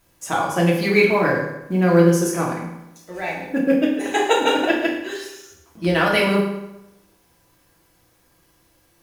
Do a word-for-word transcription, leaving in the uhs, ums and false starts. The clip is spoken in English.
house. And if you read horror, you know where this is going. Right. You know, they move